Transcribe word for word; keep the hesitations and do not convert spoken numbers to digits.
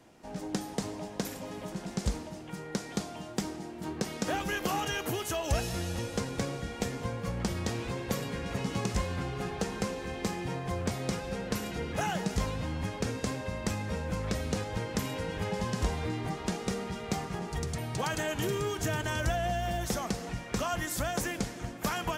When a new generation, God is raising fine boy